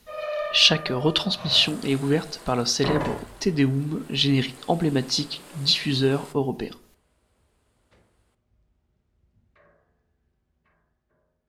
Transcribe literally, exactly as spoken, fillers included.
Chaque retransmission est ouverte par le célèbre Te Deum, générique emblématique du diffuseur européen.